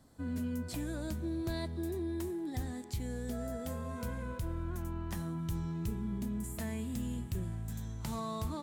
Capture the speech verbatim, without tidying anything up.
Trước mắt là trời tòng say họ